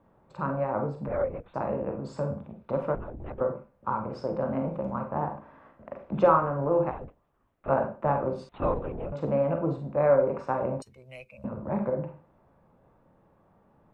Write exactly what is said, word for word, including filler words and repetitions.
time, yeah, I was very excited. It was so different. I've never obviously done anything like that. John and Lou had, but that was totally new to me, and it was very exciting to be making a record.